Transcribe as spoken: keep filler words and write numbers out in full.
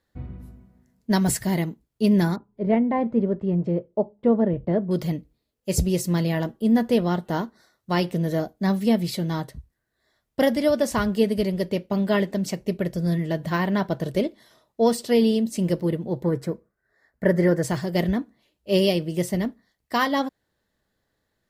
നമസ്കാരം. ഇന്ന് രണ്ടായിരത്തി ഇരുപത്തിയഞ്ച് ഒക്ടോബർ എട്ട് ബുധൻ. എസ് ബി എസ് മലയാളം ഇന്നത്തെ വാർത്ത വായിക്കുന്നത് നവ്യ വിശ്വനാഥ്. പ്രതിരോധ സാങ്കേതിക രംഗത്തെ പങ്കാളിത്തം ശക്തിപ്പെടുത്തുന്നതിനുള്ള ധാരണാപത്രത്തിൽ ഓസ്ട്രേലിയയും സിംഗപ്പൂരും ഒപ്പുവച്ചു. പ്രതിരോധ സഹകരണം, എ ഐ വികസനം, കാലാവസ്ഥ